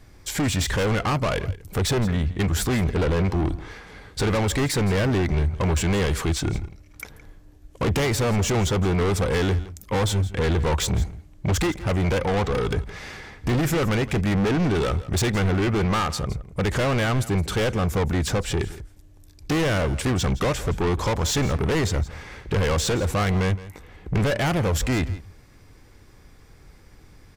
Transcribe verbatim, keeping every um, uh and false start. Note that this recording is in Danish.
fysisk krævende arbejde, for eksempel i industrien eller landbruget. Så det var måske ikke så nærliggende at motionere i fritiden. Og i dag så er motion så blevet noget for alle, også alle voksne. Måske har vi endda overdrevet det. Det er lige før, at man ikke kan blive mellemleder, hvis ikke man har løbet en maraton, og det kræver nærmest en triathlon for at blive topchef. Det er utvivlsomt godt for både krop og sind at bevæge sig. Det har jeg også selv erfaring med. Men hvad er der dog sket